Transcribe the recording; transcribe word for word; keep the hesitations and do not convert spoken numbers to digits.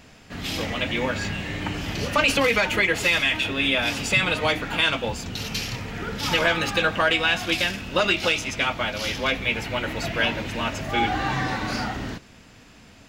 For one of yours. Funny story about Trader Sam, actually. Uh, see, Sam and his wife are cannibals. They were having this dinner party last weekend. Lovely place he's got, by the way. His wife made this wonderful spread. There was lots of food.